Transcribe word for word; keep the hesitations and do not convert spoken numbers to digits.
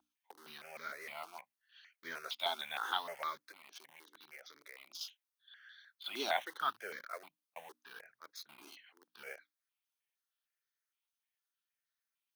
You know that, yeah, I'm not really understanding that. However, I'll do it if it means we can get some gains. So yeah, I think I'd do it. I would, I would do it. Absolutely, I would do it.